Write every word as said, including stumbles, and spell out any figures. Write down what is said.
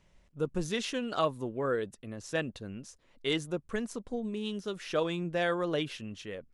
The position of the words in a sentence is the principal means of showing their relationship.